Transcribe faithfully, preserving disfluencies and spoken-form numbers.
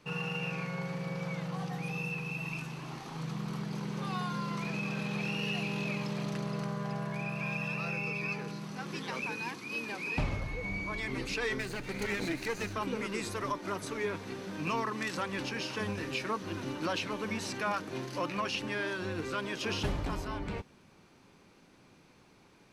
Witam pana. Dzień dobry. Panie uprzejmie zapytujemy, kiedy pan minister opracuje normy zanieczyszczeń środ dla środowiska odnośnie zanieczyszczeń gazami?